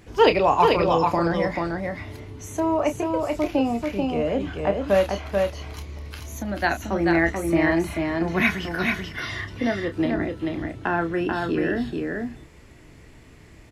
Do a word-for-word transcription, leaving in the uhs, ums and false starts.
It's like a little awkward, like a little, little corner, little here. corner here. So I think so it's I looking think pretty, good. pretty good. I put, I put some of that some polymeric, of that polymeric sand, sand, or whatever you, or whatever you call it. I never get the name right. The name right. Uh, right uh, here. Right here.